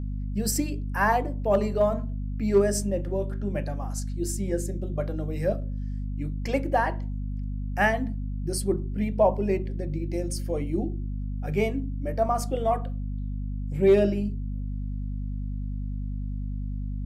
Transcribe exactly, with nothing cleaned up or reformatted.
You see add Polygon P O S network to MetaMask. You see a simple button over here. You click that and this would pre-populate the details for you. Again, MetaMask will not really